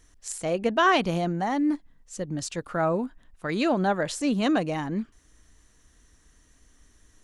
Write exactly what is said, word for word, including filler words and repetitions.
"Say good-bye to him, then," said Mister Crow, "for you'll never see him again."